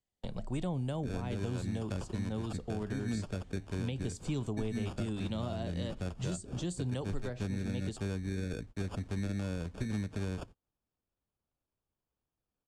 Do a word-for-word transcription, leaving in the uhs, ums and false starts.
Like, we don't know why those notes in those orders make us feel the way they do, you know, uh, uh, just just a note progression can make us...